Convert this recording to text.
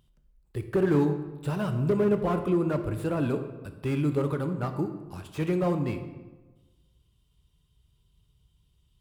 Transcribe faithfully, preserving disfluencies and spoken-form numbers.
దగ్గరలో చాలా అందమైన పార్కులు ఉన్న పరిసరాల్లో అద్దె ఇల్లు దొరకడం నాకు ఆశ్చర్యంగా ఉంది.